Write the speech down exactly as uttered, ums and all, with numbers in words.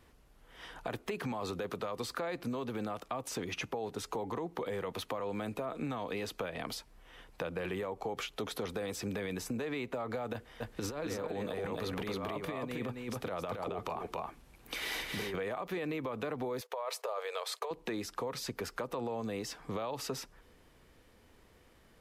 Ar tik mazu deputātu skaitu nodibināt atsevišķu politisko grupu Eiropas parlamentā nav iespējams. Tādēļ jau kopš tuksstoš deviņsimt deviņdesmit devītā gada Zaļie un Eiropas Brīvā apvienība strādā kopā. Brīvajā apvienībā darbojas pārstāvji no Skotijas, Korsikas, Katalonijas, Velsas,